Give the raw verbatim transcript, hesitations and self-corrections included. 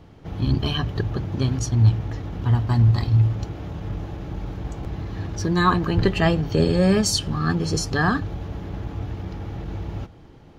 And I have to put din sa neck para pantay. So now I'm going to try this one. This is the